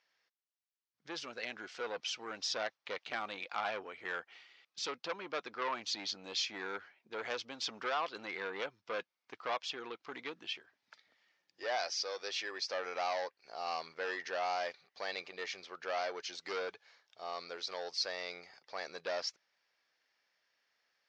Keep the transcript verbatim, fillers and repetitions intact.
Visiting with Andrew Phillips. We're in Sac County, Iowa here. So tell me about the growing season this year. There has been some drought in the area, but the crops here look pretty good this year. Yeah, so this year we started out um, very dry. Planting conditions were dry, which is good. Um, there's an old saying, plant in the dust.